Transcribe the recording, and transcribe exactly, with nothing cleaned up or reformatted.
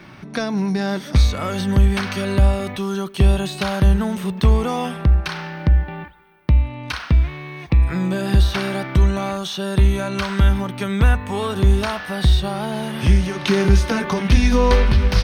Cambiar. Sabes muy bien que al lado tuyo quiero estar en un futuro. Envejecer a tu lado sería lo mejor que me podría pasar. Y yo quiero estar contigo.